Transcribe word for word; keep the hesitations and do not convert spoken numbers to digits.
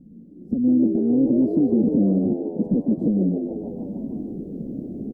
somewhere in the bounds of the season for Chris McShane.